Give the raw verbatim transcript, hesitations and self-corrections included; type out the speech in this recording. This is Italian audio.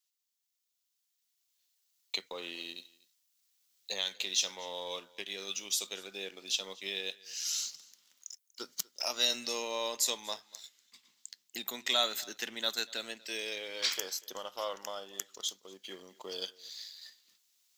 che poi è anche, diciamo, il periodo giusto per vederlo. Diciamo che avendo, insomma, il conclave f- terminato esattamente che settimana fa ormai, forse un po' di più, comunque